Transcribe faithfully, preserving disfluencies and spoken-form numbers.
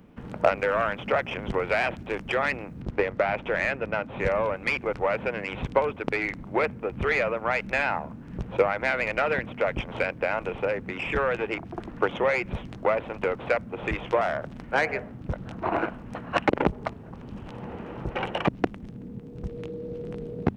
under our instructions, was asked to join the ambassador and the nuncio and meet with Wesson, and he's supposed to be with the three of them right now. So I'm having another instruction sent down to say be sure that he persuades Wesson to accept the ceasefire. Thank you.